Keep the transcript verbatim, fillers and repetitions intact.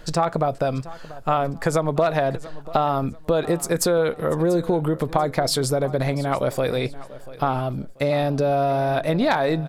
to talk about them because um, I'm a butthead. Um, but it's it's a, a really cool group of podcasters that I've been hanging out with lately. Um, and uh, and yeah, it,